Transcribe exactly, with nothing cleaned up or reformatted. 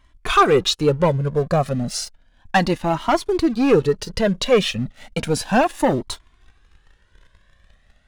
encouraged the abominable governess, and if her husband had yielded to temptation, it was her fault.